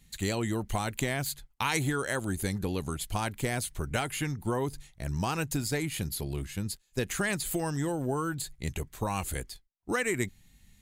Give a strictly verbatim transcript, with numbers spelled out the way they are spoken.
Scale your podcast? I Hear Everything delivers podcast production, growth, and monetization solutions that transform your words into profit. Ready to